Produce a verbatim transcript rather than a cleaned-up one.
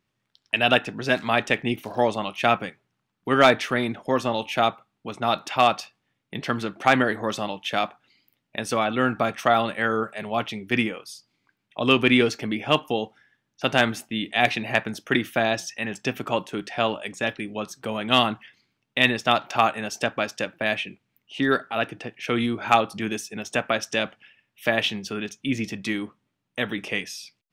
and I'd like to present my technique for horizontal chopping. Where I trained, horizontal chop was not taught in terms of primary horizontal chop, and so I learned by trial and error and watching videos. Although videos can be helpful, sometimes the action happens pretty fast and it's difficult to tell exactly what's going on, and it's not taught in a step-by-step fashion. Here, I'd like to t show you how to do this in a step-by-step fashion so that it's easy to do every case.